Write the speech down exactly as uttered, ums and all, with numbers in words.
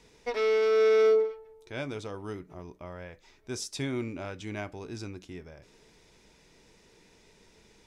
Okay, there's our root, our, our A. This tune, uh, June Apple, is in the key of A.